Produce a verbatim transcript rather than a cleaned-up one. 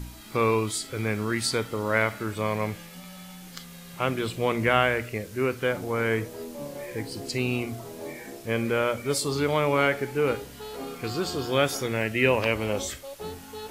posts and then reset the rafters on them. I'm just one guy, I can't do it that way. It takes a team, and uh, this was the only way I could do it, because this is less than ideal, having us